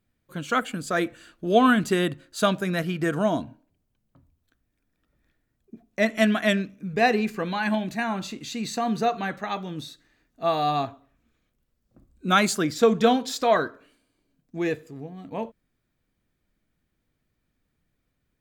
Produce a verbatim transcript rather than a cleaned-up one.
construction site warranted something that he did wrong. And and and Betty from my hometown, she she sums up my problems uh, nicely. So don't start with, well,